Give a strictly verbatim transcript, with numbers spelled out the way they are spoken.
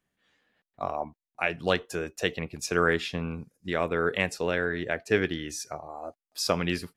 Um, I'd like to take into consideration the other ancillary activities. Uh, some of these